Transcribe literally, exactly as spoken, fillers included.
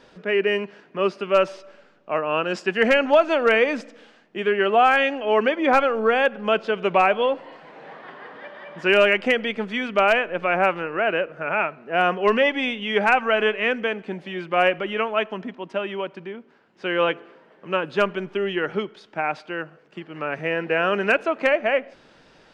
Most of us are honest. If your hand wasn't raised, either you're lying or maybe you haven't read much of the Bible. So you're like, I can't be confused by it if I haven't read it. um, or maybe you have read it and been confused by it, but you don't like when people tell you what to do. So you're like, I'm not jumping through your hoops, Pastor, keeping my hand down, and that's okay. Hey.